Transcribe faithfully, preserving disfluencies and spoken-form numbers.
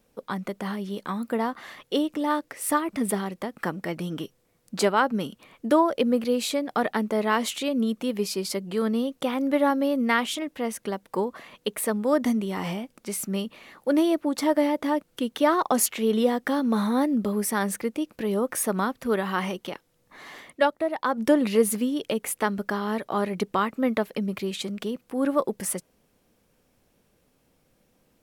तो अंततः ये आंकड़ा एक लाख साठ हजार तक कम कर देंगे। जवाब में दो इमिग्रेशन और अंतर्राष्ट्रीय नीति विशेषज्ञों ने कैनबरा में नेशनल प्रेस क्लब को एक संबोधन दिया है, जिसमें उन्हें ये पूछा गया था कि क्या ऑस्ट्रेलिया का महान बहुसांस्कृतिक प्रयोग समाप्त हो रहा है क्या। डॉक्टर अब्दुल रिजवी एक स्तंभकार और डिपार्टमेंट ऑफ इमिग्रेशन के पूर्व उपसचिव